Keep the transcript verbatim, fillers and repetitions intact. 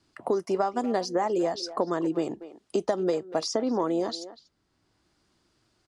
Cultivaven les dàlies com a aliment i també, per cerimònies.